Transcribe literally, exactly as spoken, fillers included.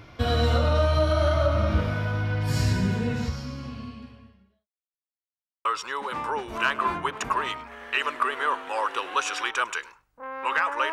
There's new improved Anchor whipped cream. Even creamier, more deliciously tempting. Look out, ladies.